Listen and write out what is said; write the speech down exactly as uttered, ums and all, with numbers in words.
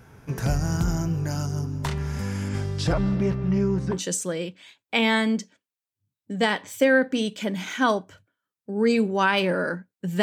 consciously, and that therapy can help rewire that.